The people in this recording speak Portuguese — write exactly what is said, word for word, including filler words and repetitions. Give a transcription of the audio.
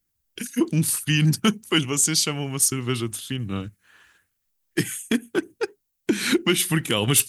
Um fino, depois vocês chamam uma cerveja de fino, não é? Mas porquê? Há uma,